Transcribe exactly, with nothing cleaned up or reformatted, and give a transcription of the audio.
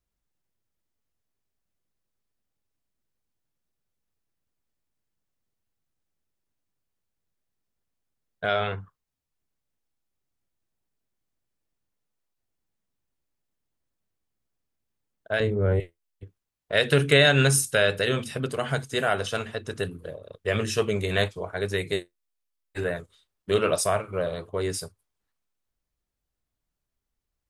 اه. ايوه ايوه. هي تركيا الناس تا- تقريبا بتحب تروحها كتير علشان حته ال... بيعملوا شوبينج هناك وحاجات زي كده يعني. بيقولوا الاسعار آه، كويسه.